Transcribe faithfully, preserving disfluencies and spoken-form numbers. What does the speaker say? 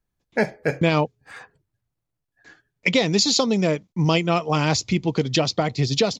Now, again, this is something that might not last. People could adjust back to his adjustment.